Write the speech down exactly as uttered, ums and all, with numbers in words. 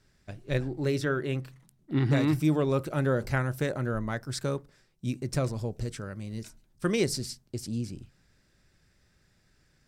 a laser ink. Mm-hmm. Uh, if you were to look under a counterfeit, under a microscope, you, it tells the whole picture. I mean, it's for me, it's just it's easy.